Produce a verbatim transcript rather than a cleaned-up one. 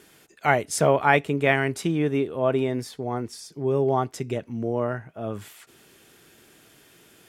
All right, so I can guarantee you the audience wants will want to get more of